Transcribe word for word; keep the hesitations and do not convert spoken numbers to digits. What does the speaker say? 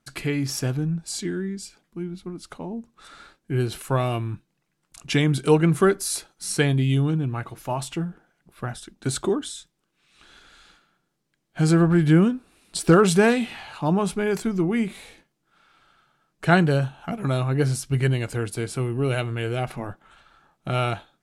K seven series, I believe is what it's called. It is from James Ilgenfritz, Sandy Ewan, and Michael Foster. Ekphrastic Discourse. How's everybody doing? It's Thursday. Almost made it through the week. Kinda. I don't know. I guess it's the beginning of Thursday, so we really haven't made it that far. Uh,